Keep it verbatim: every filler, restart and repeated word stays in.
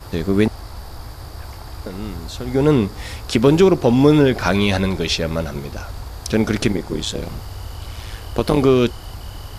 네, 그 왜? 설교는 기본적으로 본문을 강의하는 것이야만 합니다. 저는 그렇게 믿고 있어요. 보통 그